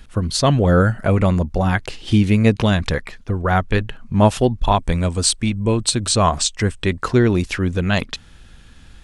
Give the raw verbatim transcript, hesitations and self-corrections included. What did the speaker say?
From somewhere out on the black, heaving Atlantic, the rapid, muffled popping of a speedboat's exhaust drifted clearly through the night.